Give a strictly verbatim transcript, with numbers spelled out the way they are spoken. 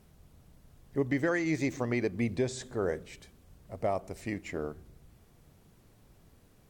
It would be very easy for me to be discouraged about the future